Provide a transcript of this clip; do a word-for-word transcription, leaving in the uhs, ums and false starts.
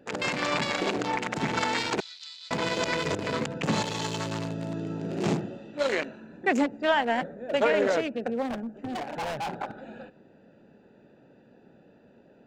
Do you like that? They're getting cheeky if you want them.